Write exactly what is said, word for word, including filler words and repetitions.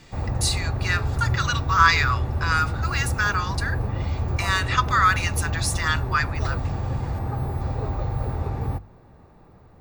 to give like a little bio of who is Matt Alder and help our audience understand why we love you.